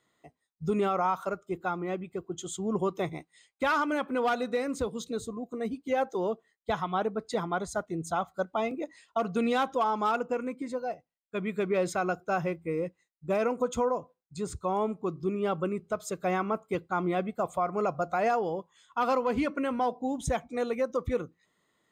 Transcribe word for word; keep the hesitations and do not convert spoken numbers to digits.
दुनिया और आखिरत की कामयाबी के कुछ उसूल होते हैं। क्या हमने अपने वालिदैन से हुस्न सलूक नहीं किया तो क्या हमारे बच्चे हमारे साथ इंसाफ कर पाएंगे? और दुनिया तो आमाल करने की जगह है। कभी कभी ऐसा लगता है कि गैरों को छोड़ो, जिस कौम को दुनिया बनी तब से कयामत के कामयाबी का फार्मूला बताया हो, अगर वही अपने मौकूफ से हटने लगे तो फिर